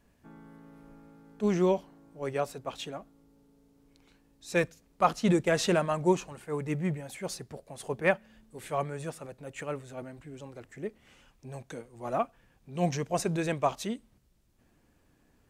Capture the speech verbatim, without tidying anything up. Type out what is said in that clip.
Toujours, on regarde cette partie-là. Cette partie de cacher la main gauche, on le fait au début, bien sûr, c'est pour qu'on se repère. Au fur et à mesure, ça va être naturel, vous n'aurez même plus besoin de calculer. Donc, euh, voilà. Donc, je prends cette deuxième partie.